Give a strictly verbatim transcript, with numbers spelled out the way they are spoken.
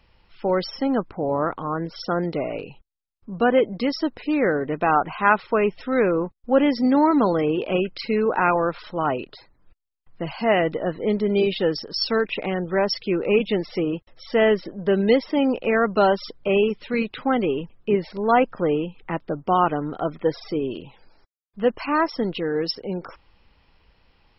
for Singapore on Sunday, but it disappeared about halfway through what is normally a two-hour flight. The head of Indonesia's Search and Rescue Agency says the missing Airbus A three twenty is likely at the bottom of the sea. The passengers include